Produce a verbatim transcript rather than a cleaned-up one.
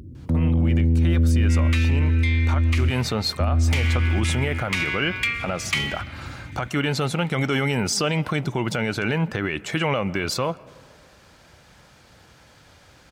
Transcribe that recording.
위드 케이에프씨에서 신인 박규린 선수가 생애 첫 우승의 감격을 안았습니다. 박규린 선수는 경기도 용인 서닝포인트 골프장에서 열린 대회 최종 라운드에서